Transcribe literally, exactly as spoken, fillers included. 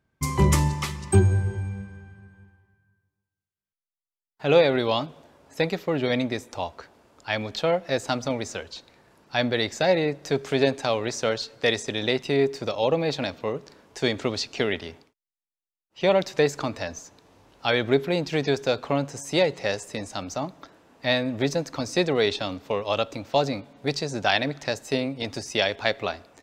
Hello everyone, thank you for joining this talk. I am Uchol at Samsung Research. I am very excited to present our research that is related to the automation effort to improve security. Here are today's contents. I will briefly introduce the current C I test in Samsung and recent consideration for adopting fuzzing, which is dynamic testing, into C I pipeline.